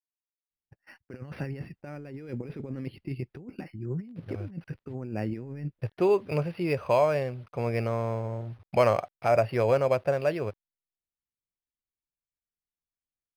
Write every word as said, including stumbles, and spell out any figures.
pero no sabía si estaba la lluvia, por eso cuando me dijiste, dije, ¿estuvo la lluvia? ¿En qué momento estuvo la lluvia? Estuvo, no sé si de joven, como que no... Bueno, habrá sido bueno para estar en la lluvia.